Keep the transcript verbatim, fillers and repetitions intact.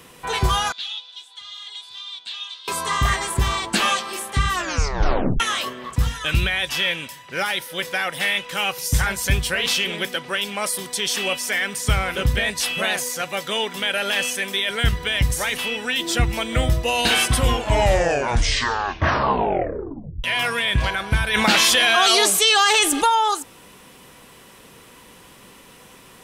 Imagine life without handcuffs, concentration with the brain muscle tissue of Samson, the bench press of a gold medalist in the Olympics, rifle reach of my new balls too. Oh, I'm shot. Aaron, when I'm not in my shell. Oh, you see all his balls.